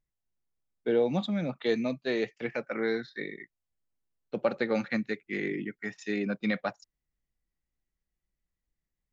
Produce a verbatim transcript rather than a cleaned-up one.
Pero más o menos que no te estresa tal vez eh, toparte con gente que yo que sé, no tiene paz.